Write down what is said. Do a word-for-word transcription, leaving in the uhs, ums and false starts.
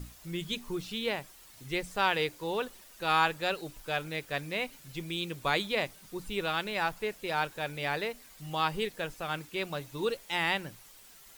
मिगी खुशी ऐ जे साढ़े कोल कारगर उपकरणें कन्नै जमीन बाहियै उस्सी राह्‌ने आस्तै त्यार करने आह्‌ले माहिर करसानके मजदूर हैन।